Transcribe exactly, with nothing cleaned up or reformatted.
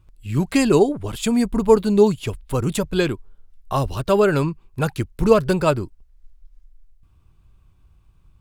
యూకేలో వర్షం ఎప్పుడు పడుతుందో ఎవ్వరూ చెప్పలేరు, ఆ వాతావరణం నాకెప్పుడూ అర్థం కాదు.